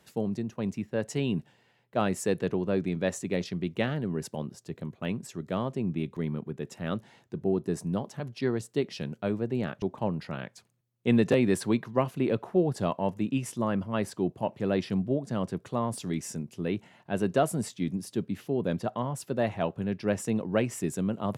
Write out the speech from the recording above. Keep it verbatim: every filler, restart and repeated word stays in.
formed in twenty thirteen. Guy said that although the investigation began in response to complaints regarding the agreement with the town, the board does not have jurisdiction over the actual contract. In the day this week, roughly a quarter of the East Lyme High School population walked out of class recently as a dozen students stood before them to ask for their help in addressing racism and other